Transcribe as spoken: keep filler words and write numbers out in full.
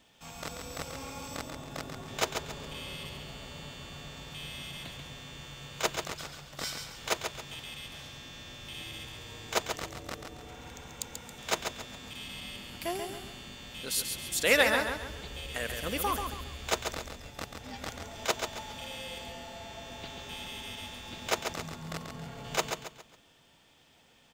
Okay. Just stay there, and everything will be fine.